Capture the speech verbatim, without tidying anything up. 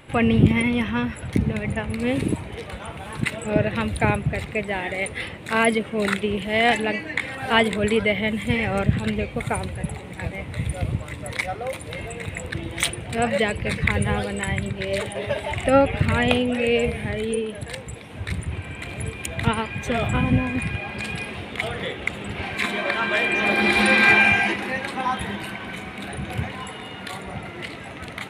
Company है यहाँ नोएडा में और हम काम करके जा रहे हैं। आज होली है, अलग आज होली दहन है और हम देखो काम करके जा रहे हैं। अब जाके खाना बनाएंगे तो खाएंगे भाई, आप सब आना।